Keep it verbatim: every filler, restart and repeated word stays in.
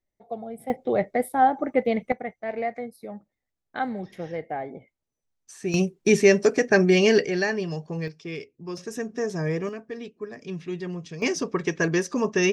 como dices tú, es pesada porque tienes que prestarle atención a muchos detalles. Sí, y siento que también el, el ánimo con el que vos te sentés a ver una película influye mucho en eso, porque tal vez, como te